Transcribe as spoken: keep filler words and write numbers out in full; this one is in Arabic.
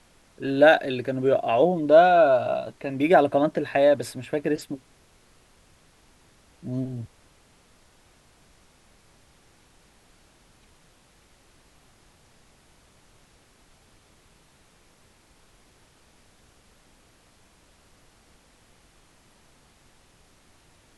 لا، اللي كانوا بيوقعوهم ده كان بيجي على قناة الحياة، بس مش فاكر اسمه. مم.